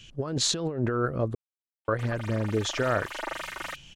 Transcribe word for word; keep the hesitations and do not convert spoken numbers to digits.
One cylinder of the had been discharged.